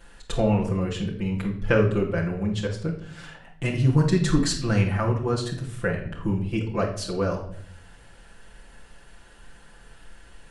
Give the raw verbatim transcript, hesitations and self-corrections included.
torn with emotion at being compelled to abandon Winchester, and he wanted to explain how it was to the friend whom he liked so well.